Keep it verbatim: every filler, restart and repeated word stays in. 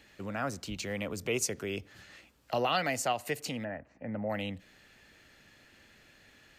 when I was a teacher, and it was basically allowing myself fifteen minutes in the morning